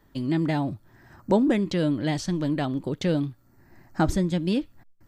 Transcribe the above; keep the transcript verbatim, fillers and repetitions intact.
năm đầu. Bốn bên trường là sân vận động của trường. Học sinh cho biết,